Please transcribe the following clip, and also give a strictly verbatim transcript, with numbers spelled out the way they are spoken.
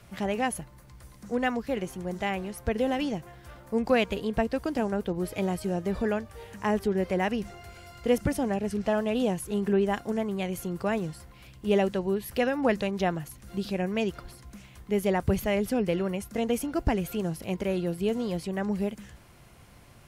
Franja de Gaza. Una mujer de cincuenta años perdió la vida. Un cohete impactó contra un autobús en la ciudad de Holon, al sur de Tel Aviv. Tres personas resultaron heridas, incluida una niña de cinco años, y el autobús quedó envuelto en llamas, dijeron médicos. Desde la puesta del sol de lunes, treinta y cinco palestinos, entre ellos diez niños y una mujer,